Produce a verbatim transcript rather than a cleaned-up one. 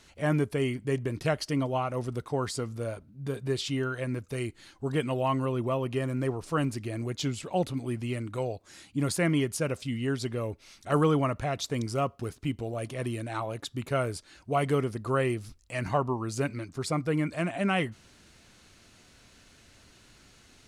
and that they, they'd been texting a lot over the course of the, the this year, and that they were getting along really well again, and they were friends again, which is ultimately the end goal. You know, Sammy had said a few years ago, I really want to patch things up with people like Eddie and Alex, because why go to the grave and harbor resentment for something? And, and, and I